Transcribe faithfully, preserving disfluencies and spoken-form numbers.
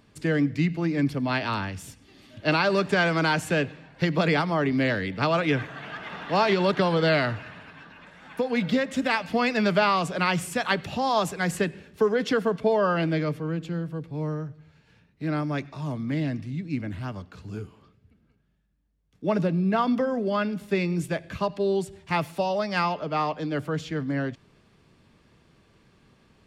staring deeply into my eyes. And I looked at him and I said, hey, buddy, I'm already married. Why don't you, why don't you look over there? But we get to that point in the vows, and I said, I paused, and I said, for richer, for poorer. And they go, for richer, for poorer. You know, I'm like, oh, man, do you even have a clue? One of the number one things that couples have falling out about in their first year of marriage